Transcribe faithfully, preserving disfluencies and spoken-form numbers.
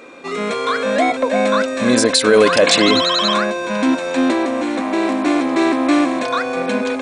The music's really catchy.